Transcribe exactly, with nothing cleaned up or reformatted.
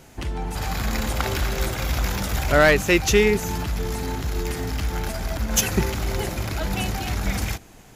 All right, say cheese.